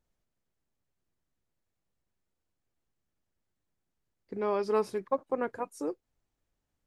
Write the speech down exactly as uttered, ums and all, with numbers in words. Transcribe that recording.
Genau, also du hast den Kopf von der Katze.